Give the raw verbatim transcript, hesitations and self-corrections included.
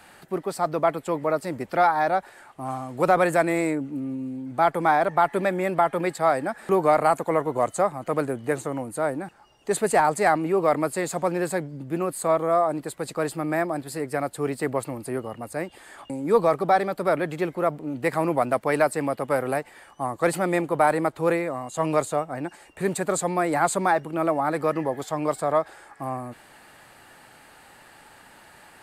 पुरको सातो बाटो चोकबाट चाहिँ भित्र आएर गोदावरी जाने बाटोमा आएर बाटोमै मेन बाटोमै छ हैन ठुलो घर रातो कलरको घर छ तपाईले देख्न सक्नुहुन्छ हैन त्यसपछि हाल चाहिँ हामी यो घरमा चाहिँ सफल निर्देशक विनोद सर र अनि त्यसपछि करिश्मा म्याम अनि त्यसपछि एकजना छोरी चाहिँ बस्नुहुन्छ यो घरमा चाहिँ यो घरको बारेमा तपाईहरुले डिटेल कुरा देखाउनु भन्दा पहिला चाहिँ म तपाईहरुलाई करिश्मा म्यामको बारेमा थोरै संघर्ष हैन फिल्म क्षेत्रसम्म यहाँसम्म आइपुग्नलाई उहाँले गर्नुभएको संघर्ष र